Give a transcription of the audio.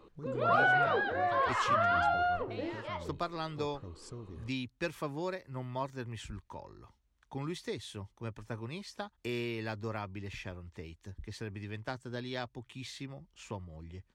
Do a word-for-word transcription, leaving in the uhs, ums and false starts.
e cinema. Sto parlando di Per favore non mordermi sul collo, con lui stesso come protagonista e l'adorabile Sharon Tate, che sarebbe diventata da lì a pochissimo sua moglie.